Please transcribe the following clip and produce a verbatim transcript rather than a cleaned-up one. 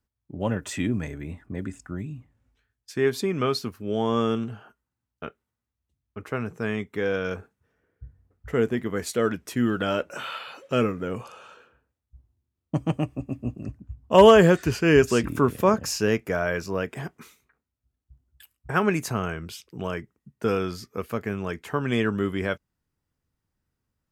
One or two, maybe. Maybe three. See, I've seen most of one. I'm trying to think. Uh, I'm trying to think if I started two or not. I don't know. All I have to say is, like, See, for yeah. fuck's sake, guys, like, how many times, like, does a fucking, like, Terminator movie have